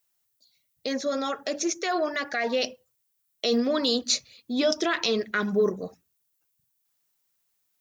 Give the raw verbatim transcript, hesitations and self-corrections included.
En su honor existe una calle en Múnich y otra en Hamburgo.